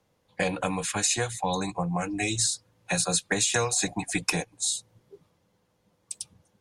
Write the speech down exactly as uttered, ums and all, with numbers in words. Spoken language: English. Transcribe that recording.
And Amavasya falling on Mondays has a special significance.